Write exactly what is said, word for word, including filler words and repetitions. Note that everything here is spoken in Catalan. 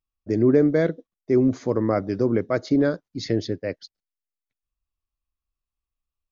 de Nuremberg té un format de doble pàgina i sense text.